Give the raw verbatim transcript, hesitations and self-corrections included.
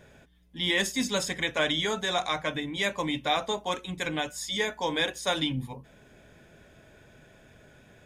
Li estis la sekretario de la Akademia Komitato por Internacia Komerca Lingvo.